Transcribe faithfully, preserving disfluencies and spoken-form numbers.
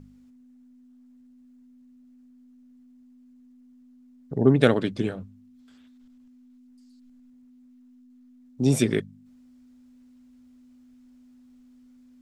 俺みたいなこと言ってるやん。人生で